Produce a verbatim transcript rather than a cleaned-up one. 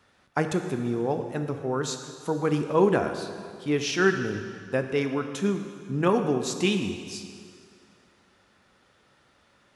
I took the mule and the horse for what he owed us. He assured me that they were two noble steeds.